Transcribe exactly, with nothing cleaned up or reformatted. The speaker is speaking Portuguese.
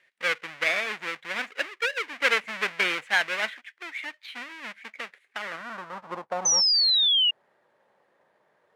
É, tem dez, oito anos, eu não tenho muito interesse em beber, sabe, eu acho, tipo, chatinho, fica falando muito, gritando muito.